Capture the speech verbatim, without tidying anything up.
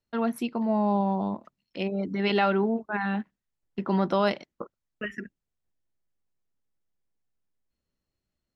algo así como eh, de Bella Oruga, y como todo. e-